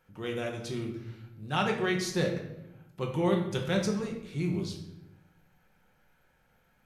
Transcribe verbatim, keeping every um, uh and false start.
Great attitude. Not a great stick. But Gordon, defensively, he was